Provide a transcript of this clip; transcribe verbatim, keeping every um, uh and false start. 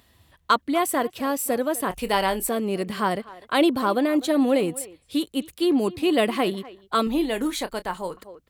आपल्यासारख्या सर्व साथीदारांचा निर्धार आणि भावनांच्यामुळेच ही इतकी मोठी लढाई आम्ही लढू शकत आहोत.